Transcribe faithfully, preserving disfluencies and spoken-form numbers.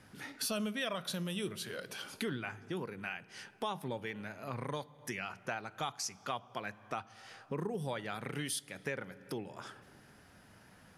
Saimme vieraksemme jyrsijöitä. Kyllä, juuri näin. Pavlovin rottia täällä kaksi kappaletta. Ruho ja Ryskä, tervetuloa.